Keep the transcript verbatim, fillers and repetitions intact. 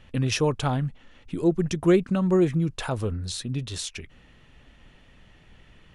In a short time, he opened a great number of new taverns in the district.